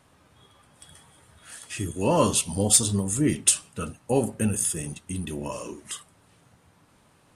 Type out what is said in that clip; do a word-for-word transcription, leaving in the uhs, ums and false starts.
He was more certain of it than of anything in the world.